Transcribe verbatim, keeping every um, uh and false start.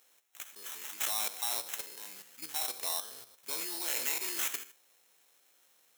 the fifty-five pilot said, um, you have a guard, go your way, make it as